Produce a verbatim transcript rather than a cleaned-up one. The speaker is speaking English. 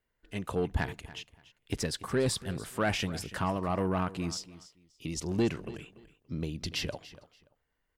and cold package. It's as crisp and refreshing as the Colorado Rockies. It is literally made to chill.